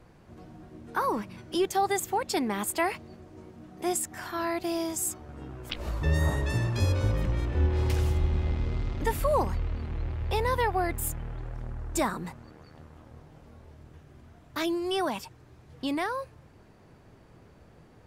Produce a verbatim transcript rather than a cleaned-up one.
Oh, you told his fortune, Master. This card is... the Fool. In other words, dumb. I knew it. You know,